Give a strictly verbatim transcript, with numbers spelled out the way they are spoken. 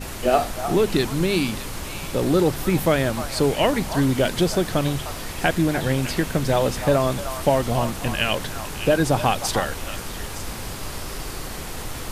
Yeah. Look at me, the little thief I am. So already three, we got Just Like Honey, Happy When It Rains, Here Comes Alice, Head On, Far Gone, and Out. That is a hot start.